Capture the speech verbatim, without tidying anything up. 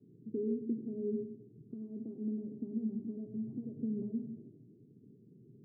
days because I bought Midnight Sun and I had it, I've had it for months.